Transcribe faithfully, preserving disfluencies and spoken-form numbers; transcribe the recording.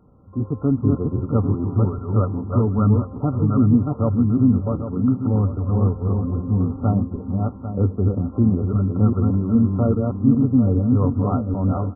Disappointed with the discovery of what travel program have the unique opportunity to explore the world with new scientists as they continue to uncover new insight using a new life on our